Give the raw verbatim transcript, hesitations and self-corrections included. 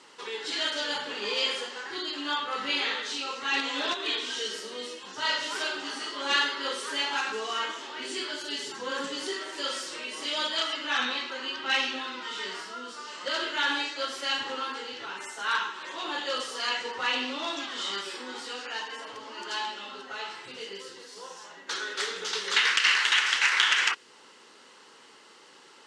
Tira toda a frieza, tudo que não provém a ti, ó Pai, em nome de Jesus. Pai, eu te amo, visita lá no teu céu agora. Visita a sua esposa, visita os seus filhos. Senhor, dê o livramento ali, Pai, em nome de Jesus. Dê o livramento do teu servo por onde ele passar. Honra teu servo, Pai, em nome de Jesus. Eu agradeço a oportunidade em nome do Pai, do Filho e do Espírito Santo.